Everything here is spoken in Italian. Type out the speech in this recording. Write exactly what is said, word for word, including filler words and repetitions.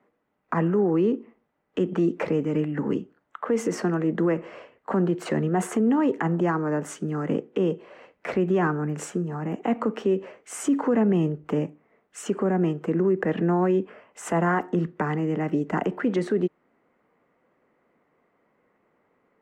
a Lui e di credere in Lui. Queste sono le due condizioni, ma se noi andiamo dal Signore e crediamo nel Signore, ecco che sicuramente, sicuramente Lui per noi sarà il pane della vita. E qui Gesù dice: